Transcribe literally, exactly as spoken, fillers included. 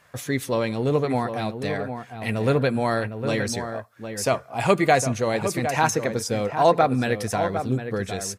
free flowing, a little bit more out there, and a little bit more layer zero. So I hope you guys enjoyed this fantastic episode all about mimetic desire with Luke Burgess.